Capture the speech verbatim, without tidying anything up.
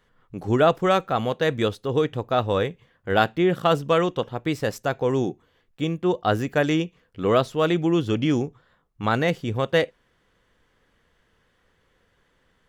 ঘূৰা-ফুৰা কামতে ব্যস্ত হৈ থকা হয় ৰাতিৰ সাঁজ বাৰু তথাপি চেষ্টা কৰোঁ কিন্তু আজিকালি ল'ৰা-ছোৱালীবোৰো যদিও মানে সিহঁতে